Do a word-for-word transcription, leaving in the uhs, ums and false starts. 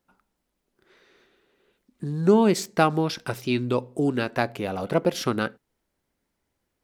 No estamos haciendo un ataque a la otra persona